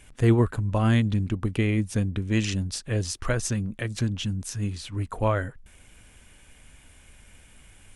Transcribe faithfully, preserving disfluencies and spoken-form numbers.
They were combined into brigades and divisions as pressing exigencies required.